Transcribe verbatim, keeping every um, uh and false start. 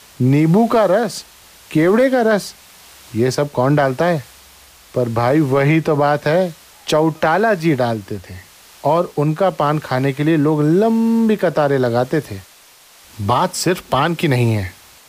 नींबू का रस, केवड़े का रस, ये सब कौन डालता है? पर भाई वही तो बात है, चौटाला जी डालते थे और उनका पान खाने के लिए लोग लंबी कतारें लगाते थे। बात सिर्फ पान की नहीं है,